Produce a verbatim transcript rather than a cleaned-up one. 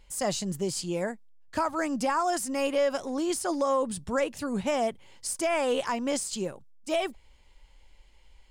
sessions this year, covering Dallas native Lisa Loeb's breakthrough hit, Stay, I Missed You. Dave